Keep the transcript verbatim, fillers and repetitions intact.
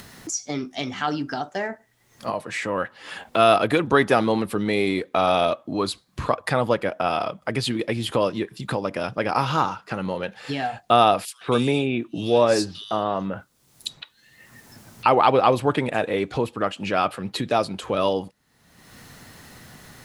and, and how you got there? Oh, for sure. Uh, a good breakdown moment for me uh, was pro- kind of like a, uh, I guess you, I guess you call it, you, you call it like a, like a aha kind of moment. Yeah. Uh, for me was, um, I, I, w- I was working at a post-production job from two thousand twelve